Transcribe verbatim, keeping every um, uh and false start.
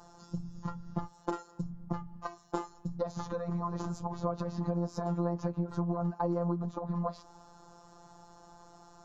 Yesterday you listened to Smoke Star Jason Cunningham, Sandra Lane taking you to one A M. We've been talking West.